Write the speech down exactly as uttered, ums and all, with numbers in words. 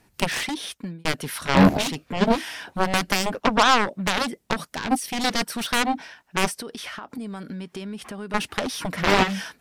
Geschichten mir die Frauen schicken, wo man denkt, oh wow, weil auch ganz viele dazu schreiben, weißt du, ich habe niemanden, mit dem ich darüber sprechen kann.